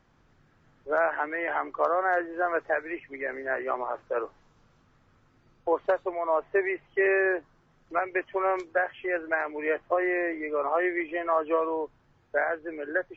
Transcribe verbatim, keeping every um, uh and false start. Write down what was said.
و همه همکاران عزیزم و تبریک میگم این ایام هفته رو. فرصت مناسبی است که من بتونم بخشی از مأموریت‌های یگانه‌های ویژه ناجا رو به عرض ملت